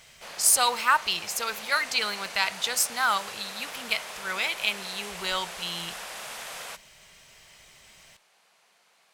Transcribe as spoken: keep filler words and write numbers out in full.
so happy. So if you're dealing with that, just know you can get through it and you will be